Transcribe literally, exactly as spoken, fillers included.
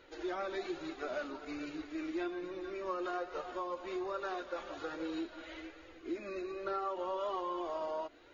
عليه فألقيه في اليم ولا تخافي ولا تحزني إنا